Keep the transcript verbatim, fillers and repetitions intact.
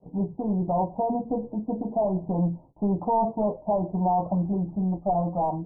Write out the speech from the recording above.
receive alternative certification through coursework taken while completing the programme.